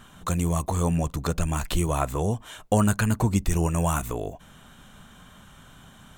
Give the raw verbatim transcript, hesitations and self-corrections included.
kani wa kuheo motungata ma kiwatho ona kana kugitirwo ni watho.